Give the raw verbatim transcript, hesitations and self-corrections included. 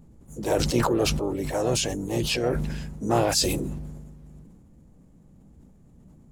de artículos publicados en Nature Magazine.